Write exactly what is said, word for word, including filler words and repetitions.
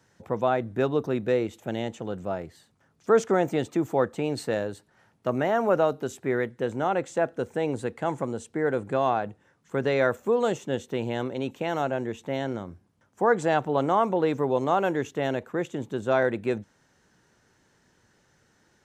provide biblically based financial advice. First Corinthians two fourteen says, "The man without the Spirit does not accept the things that come from the Spirit of God, for they are foolishness to him, and he cannot understand them." For example, a non-believer will not understand a Christian's desire to give